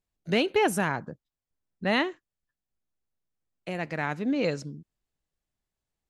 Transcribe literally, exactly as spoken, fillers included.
bem pesada, né? Era grave mesmo.